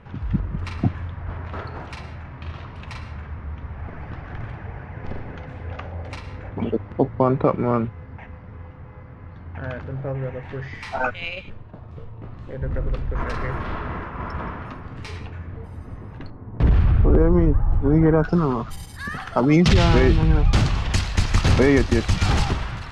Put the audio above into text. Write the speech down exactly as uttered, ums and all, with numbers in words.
Oh, mantap man. Uh, confirm we have a push. Okay. Yeah, the crap of push right here. What do you mean? We get out to know. I mean, yeah. Wait, wait, wait.